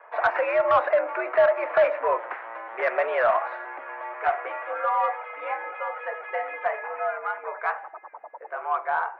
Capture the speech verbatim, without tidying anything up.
A seguirnos en Twitter y Facebook. Bienvenidos. Capítulo ciento setenta y uno del MangoCast. Estamos acá